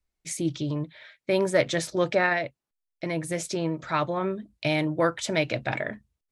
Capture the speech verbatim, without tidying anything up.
seeking, things that just look at an existing problem and work to make it better.